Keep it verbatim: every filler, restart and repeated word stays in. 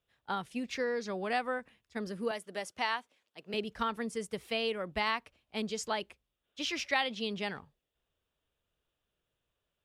uh, futures or whatever in terms of who has the best path, like maybe conferences to fade or back, and just like just your strategy in general?